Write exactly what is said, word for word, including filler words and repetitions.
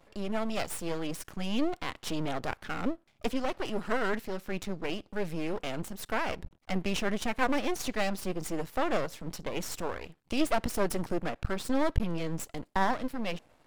email me at cialisclean at gmail dot com. If you like what you heard, feel free to rate, review, and subscribe. And be sure to check out my Instagram so you can see the photos from today's story. These episodes include my personal opinions, and all information